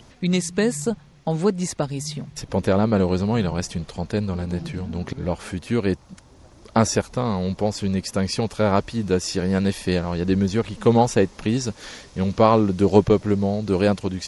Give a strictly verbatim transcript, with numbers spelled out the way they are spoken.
une espèce en voie de disparition. Ces panthères-là, malheureusement, il en reste une trentaine dans la nature. Donc leur futur est incertain. On pense à une extinction très rapide si rien n'est fait. Alors il y a des mesures qui commencent à être prises et on parle de repeuplement, de réintroduction.